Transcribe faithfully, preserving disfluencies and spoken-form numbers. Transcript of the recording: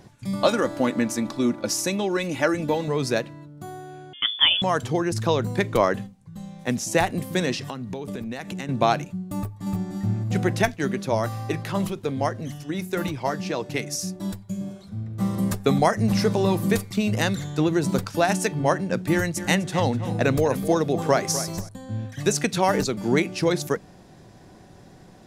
Other appointments include a single-ring herringbone rosette, our tortoise-colored pickguard, and satin finish on both the neck and body. To protect your guitar, it comes with the Martin three thirty hardshell case. The Martin triple oh fifteen M delivers the classic Martin appearance and tone at a more affordable price. This guitar is a great choice for